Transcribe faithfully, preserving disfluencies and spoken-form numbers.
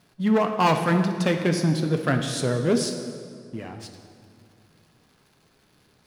"You are offering to take us into the French service?" he asked.